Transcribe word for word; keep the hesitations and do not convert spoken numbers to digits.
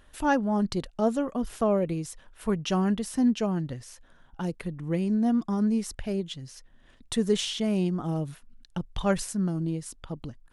If I wanted other authorities for jaundice and jaundice, I could rain them on these pages, to the shame of a parsimonious public.